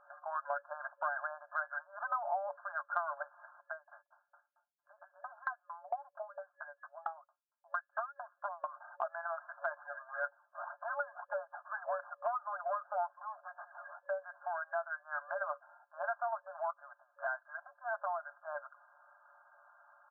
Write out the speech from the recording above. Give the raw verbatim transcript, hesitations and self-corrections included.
Ford, Martinez, Bryant, Randy, Gregory, even though all three are currently suspended, they had multiple incidents while returning from a minimum suspension of a year, still in stage three, where supposedly one false move gets you suspended for another year minimum. The N F L has been working with these guys, and I think the N F L understands